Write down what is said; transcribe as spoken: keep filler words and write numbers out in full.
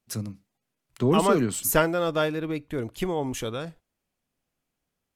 tanım. Doğru Ama söylüyorsun. Senden adayları bekliyorum. Kim olmuş aday?